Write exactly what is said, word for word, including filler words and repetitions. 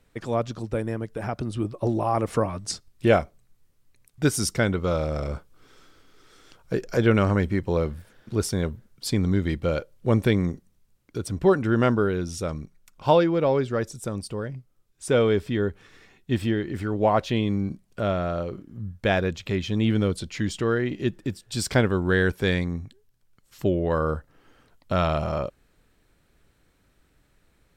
ecological dynamic that happens with a lot of frauds. Yeah. This is kind of a, I, I don't know how many people have listening have seen the movie, but one thing that's important to remember is um, Hollywood always writes its own story. So if you're, if you're, if you're watching uh, Bad Education, even though it's a true story, it, it's just kind of a rare thing for, uh,